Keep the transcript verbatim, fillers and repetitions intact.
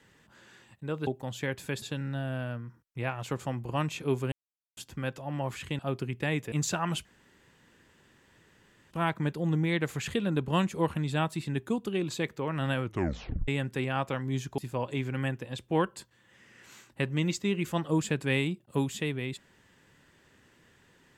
En dat is ook Concertfest een, uh, ja, een soort van brancheovereenkomst met allemaal verschillende autoriteiten. In samenspraak met onder meer de verschillende brancheorganisaties in de culturele sector. En dan hebben we het over E M Theater, Musical Festival, Evenementen en Sport. Het ministerie van O Z W, O C W,